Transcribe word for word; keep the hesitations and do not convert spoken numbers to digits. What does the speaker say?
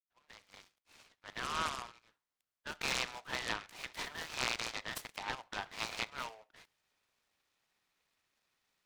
Mà nó nó kêu em một hai lần thì em thắng nó ngay đi cho nên sẽ trả một lần hai tháng luôn.